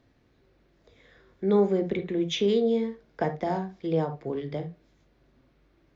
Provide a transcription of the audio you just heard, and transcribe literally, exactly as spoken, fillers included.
новые приключения кота леопольда